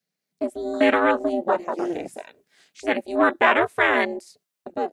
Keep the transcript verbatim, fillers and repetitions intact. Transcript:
is literally what Heather May said. She said, if you want better friends, but